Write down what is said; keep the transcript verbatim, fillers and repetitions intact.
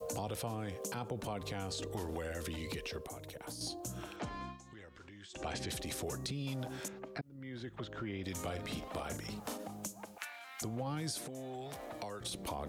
Spotify, Apple Podcast, or wherever you get your podcasts. We are produced by fifty fourteen, and the music was created by Pete Bybee. The Wise Fool Arts Podcast.